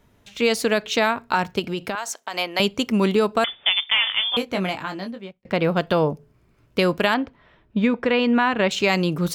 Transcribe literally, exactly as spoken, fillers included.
રાષ્ટ્રીય સુરક્ષા, આર્થિક વિકાસ અને નૈતિક મૂલ્યો પર તેમણે આનંદ વ્યક્ત કર્યો હતો. તે ઉપરાંત યુક્રેઇનમાં રશિયાની ઘૂસ